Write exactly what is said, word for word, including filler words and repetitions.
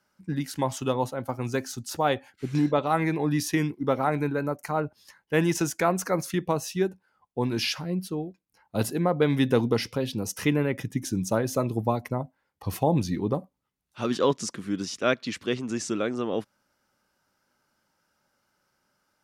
liegst, machst du daraus einfach ein sechs zu zwei mit einem überragenden Olysen, überragenden Lennart Kahl. Lenny, ist es ganz, ganz viel passiert und es scheint so, als immer, wenn wir darüber sprechen, dass Trainer in der Kritik sind, sei es Sandro Wagner, performen sie, oder? Habe ich auch das Gefühl, dass ich sage, die sprechen sich so langsam auf